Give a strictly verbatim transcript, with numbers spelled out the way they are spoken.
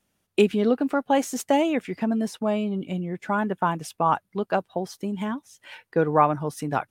If you're looking for a place to stay or if you're coming this way and and you're trying to find a spot, look up Holstein House. Go to robin holstein dot